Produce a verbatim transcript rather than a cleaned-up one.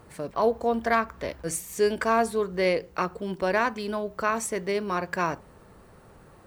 au contracte. Sunt cazuri de a cumpăra din nou case de marcat.